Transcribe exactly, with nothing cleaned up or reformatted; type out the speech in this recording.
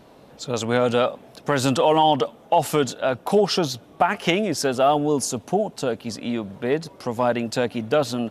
So as we heard, uh, President Hollande offered uh, cautious backing. He says, I will support Turkey's E U bid, providing Turkey doesn't